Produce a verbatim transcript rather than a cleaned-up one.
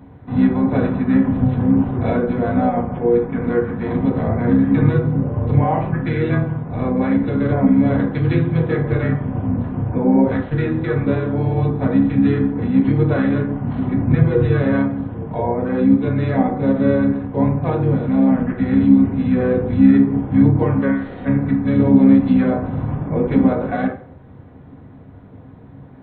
ये बहुत सारी चीज़ें जो है ना आपको इसके अंदर डिटेल बता रहा है। इसके अंदर तमाम डिटेल है। लाइक अगर हम एक्टिविटीज़ में चेक करें तो एक्टिविटीज़ के अंदर वो सारी चीज़ें ये भी बताएगा कितने बजे आया और यूज़र ने आकर कौन सा जो है ना डिटेल यूज़ किया है, तो ये व्यू कंटेंट कितने लोगों ने किया, और उसके बाद ऐड